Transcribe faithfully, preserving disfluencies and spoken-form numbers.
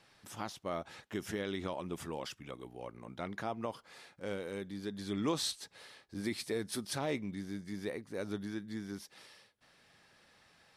unfassbar gefährlicher On-the-Floor-Spieler geworden. Und dann kam noch äh, diese diese Lust, sich äh, zu zeigen, diese diese also diese dieses